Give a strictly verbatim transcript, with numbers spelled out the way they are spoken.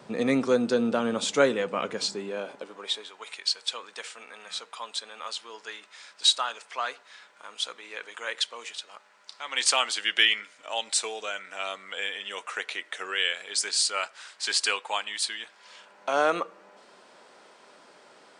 In England and down in Australia, but I guess the uh, everybody says the wickets are totally different in the subcontinent, as will the, the style of play. Um, so it'll be, it'll be great exposure to that. How many times have you been on tour then um, in, in your cricket career? Is this, uh, is this still quite new to you? Um,